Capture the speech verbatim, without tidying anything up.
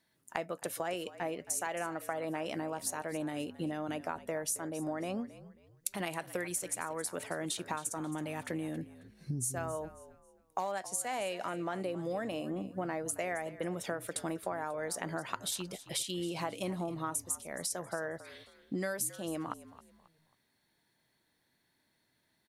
I booked a flight. I decided on a Friday night and I left Saturday night, you know, and I got there Sunday morning and I had thirty-six hours with her and she passed on a Monday afternoon. Mm-hmm. So all that to say, on Monday morning when I was there, I had been with her for twenty-four hours and her she she had in-home hospice care. So her nurse came